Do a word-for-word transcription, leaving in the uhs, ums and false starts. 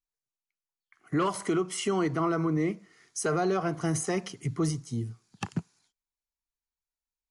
Lorsque l'option est dans la monnaie, sa valeur intrinsèque est positive.